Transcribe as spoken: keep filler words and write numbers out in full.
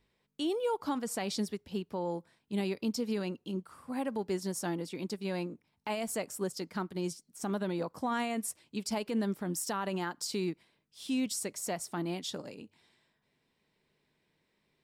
In your conversations with people, you know, you're interviewing incredible business owners, you're interviewing A S X-listed companies, some of them are your clients, you've taken them from starting out to huge success financially.